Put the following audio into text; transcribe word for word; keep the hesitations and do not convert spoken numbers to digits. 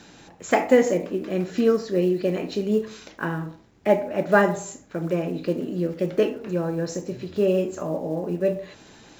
sectors and and fields where you can actually uh, ad- advance from there. You can you can take your your certificates or or even